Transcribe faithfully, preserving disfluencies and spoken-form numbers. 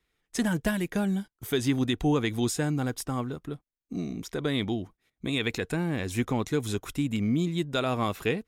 Tu sais, dans le temps à l'école, là, vous faisiez vos dépôts avec vos scènes dans la petite enveloppe. Là. Hum, c'était bien beau. Mais avec le temps, à ce vieux compte-là vous a coûté des milliers de dollars en frais,